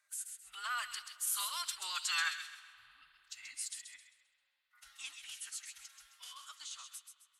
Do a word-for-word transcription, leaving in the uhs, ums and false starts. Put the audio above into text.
Blood, salt water. Tasty. In Pizza Street, all of the shops